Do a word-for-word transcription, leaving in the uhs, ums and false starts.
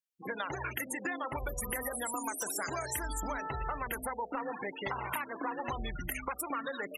It's a damn I went to get your mamma to sign. Since when? I'm on the trouble, I won't pick it. I can find a mommy, but to my leg.